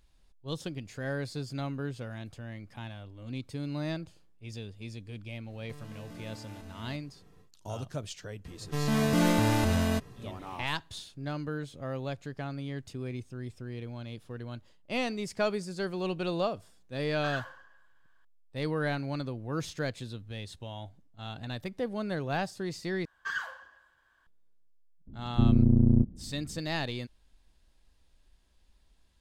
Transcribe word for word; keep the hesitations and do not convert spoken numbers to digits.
Wilson Contreras' numbers are entering kind of Looney Tune land. He's a he's a good game away from an O P S in the nines. All uh, the Cubs trade pieces going off. Haps numbers are electric on the year, two eighty-three, three eighty-one, eight forty-one. And these Cubbies deserve a little bit of love. They uh they were on one of the worst stretches of baseball, uh, and I think they've won their last three series. Um, Cincinnati and